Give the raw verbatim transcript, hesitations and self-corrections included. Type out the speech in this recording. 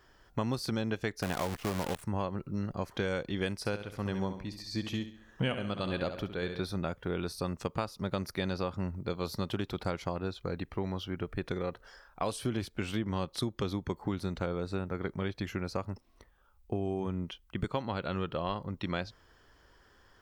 Man muss im Endeffekt seine Augen schon mal offen halten auf der Eventseite von dem One Piece T C G. Ja. Wenn man dann nicht up to date ist und aktuell ist, dann verpasst man ganz gerne Sachen, was natürlich total schade ist, weil die Promos, wie der Peter gerade ausführlich beschrieben hat, super, super cool sind teilweise. Da kriegt man richtig schöne Sachen. Und die bekommt man halt auch nur da und die meisten